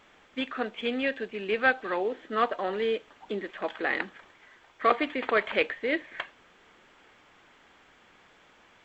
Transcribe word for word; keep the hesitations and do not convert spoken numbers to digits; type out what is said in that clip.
we continue to deliver growth not only in the top line. Profit before taxes